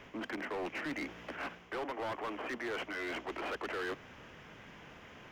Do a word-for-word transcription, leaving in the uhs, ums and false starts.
Control Treaty. Bill McLaughlin, C B S News, with the Secretary of